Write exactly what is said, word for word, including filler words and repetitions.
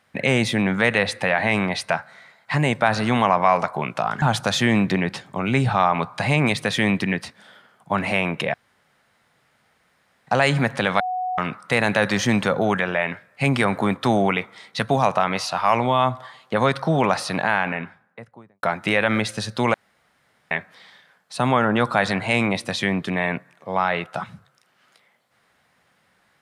ei synny vedestä ja hengestä, hän ei pääse Jumalan valtakuntaan. Lihasta syntynyt on lihaa, mutta hengestä syntynyt on henkeä. Älä ihmettele, vaan teidän täytyy syntyä uudelleen. Henki on kuin tuuli, se puhaltaa missä haluaa ja voit kuulla sen äänen. Et kuitenkaan tiedä, mistä se tulee. Samoin on jokaisen hengestä syntyneen laita.